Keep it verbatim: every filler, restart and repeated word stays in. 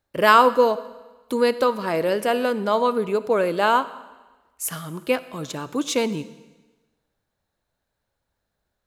राव गो, तुवें तो व्हायरल जाल्लो नवो व्हिडियो पळयला? सामकें अजापूच शें न्ही.